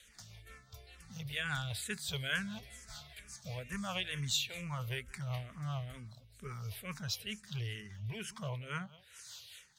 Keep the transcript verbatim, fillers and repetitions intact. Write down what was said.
Eh bien, cette semaine, on va démarrer l'émission avec un, un groupe fantastique, les Blues Corner,